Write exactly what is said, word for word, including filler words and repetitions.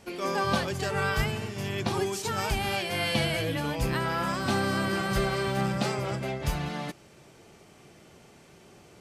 ก็จะไร้ผู้ชายหล่นอา